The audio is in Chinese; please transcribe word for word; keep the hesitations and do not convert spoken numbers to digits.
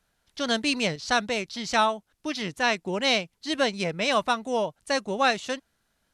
就能避免扇贝滞销。不止在国内，日本也没有放过在国外宣